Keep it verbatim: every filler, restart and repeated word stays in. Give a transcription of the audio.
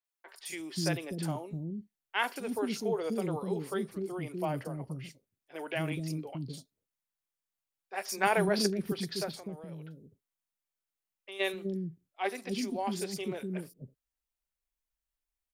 to setting a tone. After the first quarter, the Thunder were zero for eight from three and five turnovers, and they were down eighteen points. That's not a recipe for success on the road. And I think that you lost this game at, at